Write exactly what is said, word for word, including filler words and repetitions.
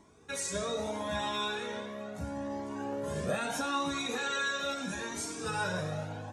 So right, that's all we have in this life.